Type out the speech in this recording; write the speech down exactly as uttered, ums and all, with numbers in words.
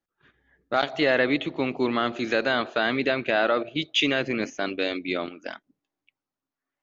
وقتی عربی تو کنکور منفی زدم فهمیدم که اعراب هیچی نتونستن بهم بیاموزن.